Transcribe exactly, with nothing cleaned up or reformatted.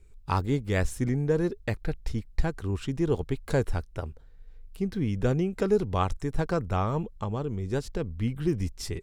আগে গ্যাস সিলিণ্ডারের একটা ঠিকঠাক রসিদের অপেক্ষায় থাকতাম, কিন্তু ইদানিংকালের বাড়তে থাকা দাম আমার মেজাজটা বিগড়ে দিচ্ছে।